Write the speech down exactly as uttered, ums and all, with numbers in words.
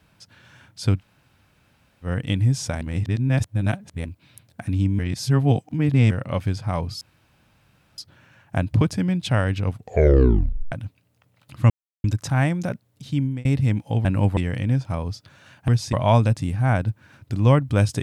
So in his side made the nest and he made servant mayor of his house and put him in charge of all. From the time that he made him over and over here in his house, and for all that he had, the Lord blessed